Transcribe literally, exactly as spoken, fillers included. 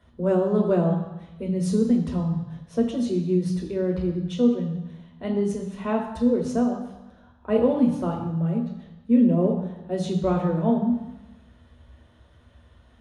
Well, well, in a soothing tone, such as you use to irritated children, and as if half to herself. I only thought you might, you know, as you brought her home.